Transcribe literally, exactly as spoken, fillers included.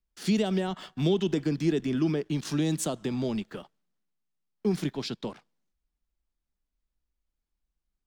Firea mea, modul de gândire din lume, influența demonică. Înfricoșător.